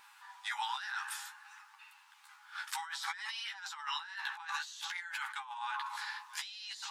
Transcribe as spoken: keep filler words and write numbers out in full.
you will live. For as many as are led by the Spirit of God, these